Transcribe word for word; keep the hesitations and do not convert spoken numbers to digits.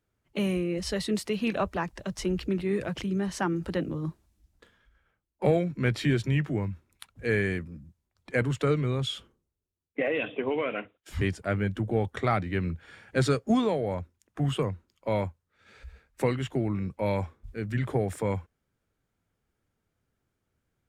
Øh, så jeg synes, det er helt oplagt at tænke miljø og klima sammen på den måde. Og Mathias Niebuhr, øh, er du stadig med os? Ja, ja, det håber jeg da. Fedt, Ej, men du går klart igennem. Altså, udover busser og folkeskolen og øh, vilkår for